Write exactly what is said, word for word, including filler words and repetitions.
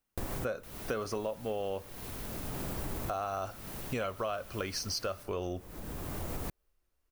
that there was a lot more, uh, you know, riot police and stuff will